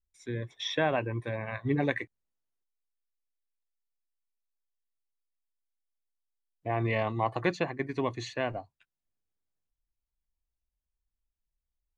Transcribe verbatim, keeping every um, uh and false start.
بس في الشارع ده، انت مين قال لك؟ يعني ما اعتقدش الحاجات دي تبقى في الشارع.